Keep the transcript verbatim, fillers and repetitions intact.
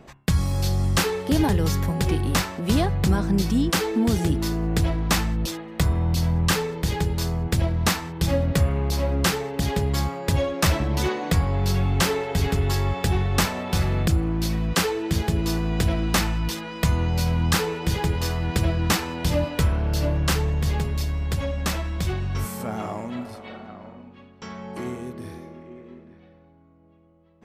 gemalos punkt de. Wir machen die Musik.